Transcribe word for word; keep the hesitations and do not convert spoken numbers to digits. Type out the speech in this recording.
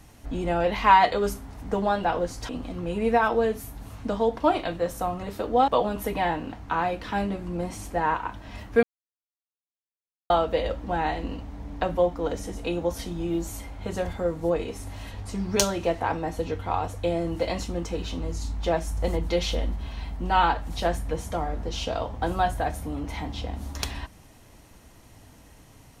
You know, it had, it was the one that was talking, and maybe that was the whole point of this song, and if it was, but once again, I kind of miss that. For me, I love it when a vocalist is able to use his or her voice to really get that message across, and the instrumentation is just an addition, not just the star of the show, unless that's the intention.